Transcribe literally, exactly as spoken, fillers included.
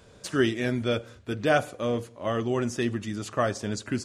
in the, the death of our Lord and Savior Jesus Christ and his crucifixion.